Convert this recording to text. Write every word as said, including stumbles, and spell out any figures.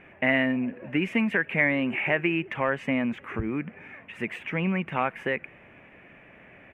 And these things are carrying heavy tar sands crude, which is extremely toxic.